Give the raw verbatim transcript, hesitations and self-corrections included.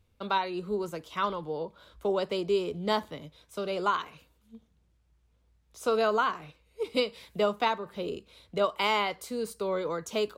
somebody who was accountable for what they did? Nothing. So they lie. So they'll lie. They'll fabricate. They'll add to the story or take